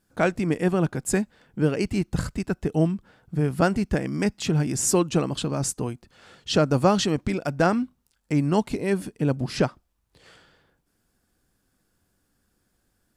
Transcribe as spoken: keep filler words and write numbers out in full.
קלתי מעבר לקצה וראיתי את תחתית התאום והבנתי את האמת של היסוד של המחשבה הסטואית, שהדבר שמפיל אדם אינו כאב אלא בושה.